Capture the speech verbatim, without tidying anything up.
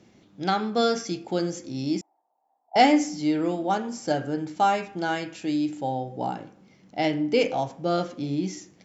Number sequence is S zero one seven five nine three four Y and date of birth is